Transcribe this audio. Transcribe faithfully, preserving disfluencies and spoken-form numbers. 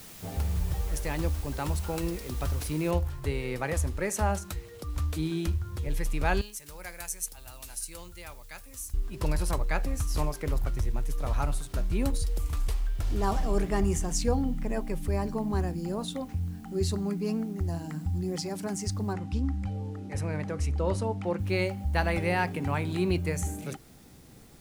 Este año contamos con el patrocinio de varias empresas y el festival se logra gracias a la donación de aguacates, y con esos aguacates son los que los participantes trabajaron sus platillos. La organización creo que fue algo maravilloso, lo hizo muy bien la Universidad Francisco Marroquín. Es un evento exitoso porque da la idea que no hay límites